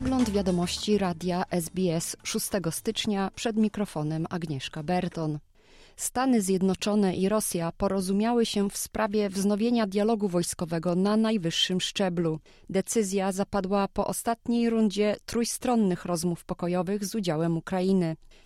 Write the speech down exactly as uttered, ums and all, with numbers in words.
Ogląd wiadomości radia S B S szóstego stycznia, przed mikrofonem Agnieszka Berton. Stany Zjednoczone i Rosja porozumiały się w sprawie wznowienia dialogu wojskowego na najwyższym szczeblu. Decyzja zapadła po ostatniej rundzie trójstronnych rozmów pokojowych z udziałem Ukrainy.